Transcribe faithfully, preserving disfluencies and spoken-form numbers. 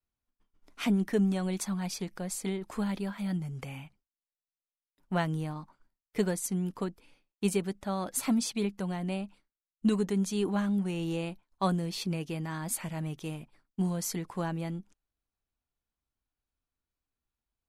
한 금령을 정하실 것을 구하려 하였는데 왕이여 그것은 곧 이제부터 삼십 일 동안에 누구든지 왕 외에 어느 신에게나 사람에게 무엇을 구하면